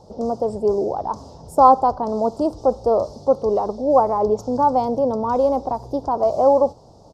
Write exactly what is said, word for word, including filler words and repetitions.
më të zhvilluara. Sa ata kanë motiv për të, për të larguar realisht nga vendi në marrjen e praktikave europeiane.